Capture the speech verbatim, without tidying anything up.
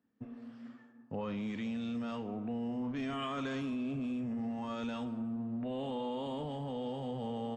غير المغضوب عليهم ولا الضالين